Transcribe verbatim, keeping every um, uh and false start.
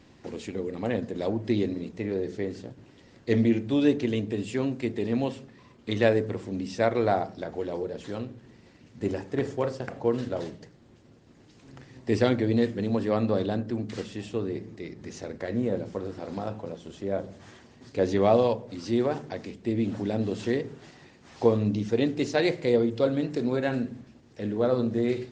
por decirlo de alguna manera, entre la U T E y el Ministerio de Defensa, en virtud de que la intención que tenemos es la de profundizar la, la colaboración de las tres fuerzas con la U T E. Ustedes saben que viene, venimos llevando adelante un proceso de, de, de cercanía de las Fuerzas Armadas con la sociedad, que ha llevado y lleva a que esté vinculándose con diferentes áreas que habitualmente no eran el lugar donde